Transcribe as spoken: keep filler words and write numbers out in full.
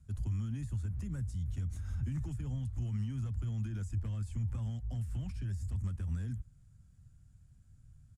être menée sur cette thématique. Une conférence pour mieux appréhender la séparation parents-enfants chez l'assistante maternelle.